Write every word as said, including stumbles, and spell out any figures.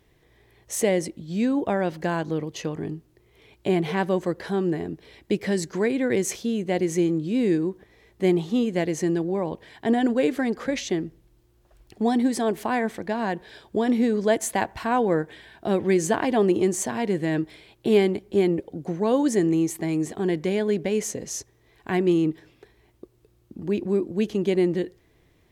says, "You are of God, little children, and have overcome them, because greater is he that is in you than he that is in the world." An unwavering Christian, one who's on fire for God, one who lets that power uh, reside on the inside of them and, and grows in these things on a daily basis. I mean, we, we, we can get into